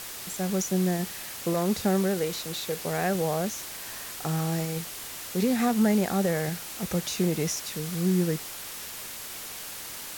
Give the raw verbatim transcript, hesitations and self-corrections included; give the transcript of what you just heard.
So I was in a long-term relationship where I was. I we didn't have many other opportunities to really